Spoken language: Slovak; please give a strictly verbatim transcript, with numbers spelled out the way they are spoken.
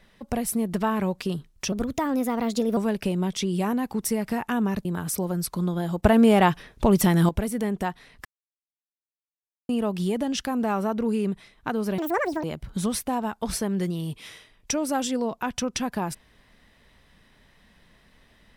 Presne dva roky, čo brutálne zavraždili vo Veľkej Mači Jána Kuciaka a Martina Slovensko nového premiéra, policajného prezidenta. Rok jeden škandál za druhým a dozrejme zostáva osem dní. Čo zažilo a čo čaká?